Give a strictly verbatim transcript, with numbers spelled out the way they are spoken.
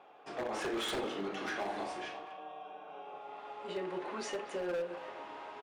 Moi, c'est le son qui me touche dans ces chants. J'aime beaucoup cette, euh,